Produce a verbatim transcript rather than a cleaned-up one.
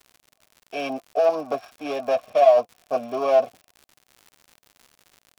en onbestede geld verloor